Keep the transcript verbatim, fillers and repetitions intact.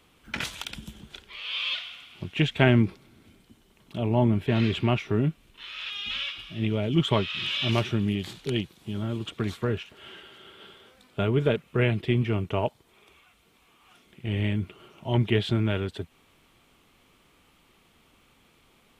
I've just came along and found this mushroom. Anyway, it looks like a mushroom you'd eat, you know, it looks pretty fresh. So with that brown tinge on top, and I'm guessing that it's a